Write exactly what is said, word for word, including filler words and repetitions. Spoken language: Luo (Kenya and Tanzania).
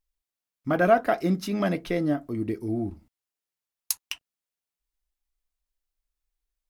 Madaraka en chieng' mane Kenya oyude uhuru.